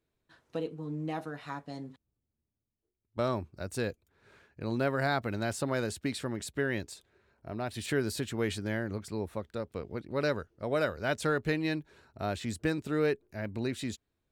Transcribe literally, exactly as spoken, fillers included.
but it will never happen. Boom. That's it. It'll never happen. And that's somebody that speaks from experience. I'm not too sure of the situation there. It looks a little fucked up, but whatever. Oh, whatever. That's her opinion. Uh, she's been through it. I believe she's